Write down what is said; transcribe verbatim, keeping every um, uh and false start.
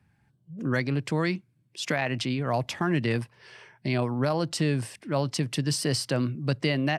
regulatory strategy or alternative, you know, relative relative to the system, but then that